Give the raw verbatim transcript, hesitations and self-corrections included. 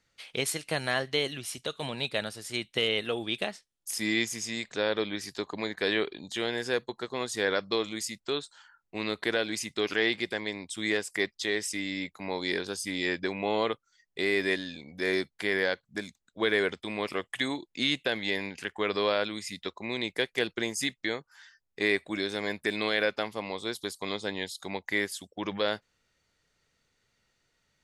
Es el canal de Luisito Comunica, no sé si te lo ubicas. Sí, sí, sí, claro, Luisito Comunica. Yo, yo en esa época conocía a dos Luisitos, uno que era Luisito Rey, que también subía sketches y como videos así de, de humor, eh, del, de, que era del Wherever Tomorrow Crew, y también recuerdo a Luisito Comunica, que al principio, eh, curiosamente, él no era tan famoso, después con los años como que su curva